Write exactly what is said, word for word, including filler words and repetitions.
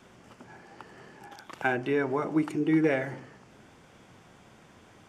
idea of what we can do there.